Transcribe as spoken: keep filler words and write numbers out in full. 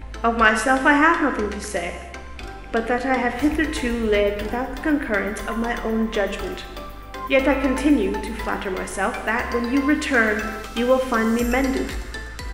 Of myself I have nothing to say, but that I have hitherto lived without the concurrence of my own judgment. Yet I continue to flatter myself that when you return, you will find me mended,